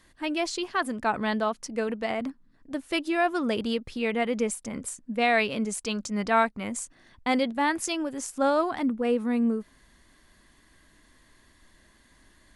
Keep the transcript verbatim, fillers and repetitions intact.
I guess she hasn't got Randolph to go to bed. The figure of a lady appeared at a distance, very indistinct in the darkness, and advancing with a slow and wavering movement.